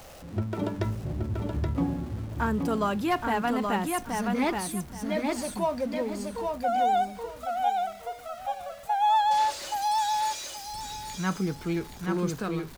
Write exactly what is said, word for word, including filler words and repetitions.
Antologija pevane pesme. Za decu, za decu. Za koga drugo, za koga drugo. Napolje poluštala.